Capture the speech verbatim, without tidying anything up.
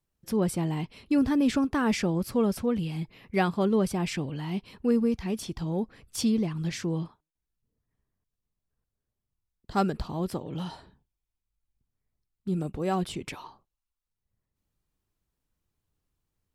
坐下来，用他那双大手搓了搓脸，然后落下手来，微微抬起头，凄凉地说：“他们逃走了，你们不要去找。”